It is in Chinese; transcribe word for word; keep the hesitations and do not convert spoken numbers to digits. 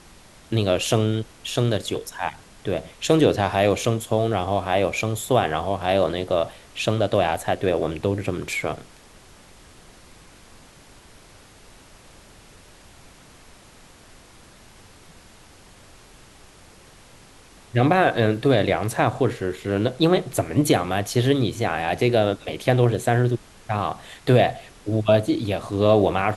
那个生生的韭菜，对，生韭菜还有生葱，然后还有生蒜，然后还有那个生的豆芽菜，对，我们都是这么吃。凉拌，嗯，对，凉菜或者是那，因为怎么讲嘛，其实你想呀，这个每天都是三十度以上，对，我这也和我妈